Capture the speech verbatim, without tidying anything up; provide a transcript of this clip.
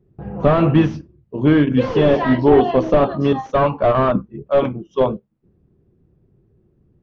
trente bis rue Lucien Hugo, soixante mille cent quarante et un Boussonne.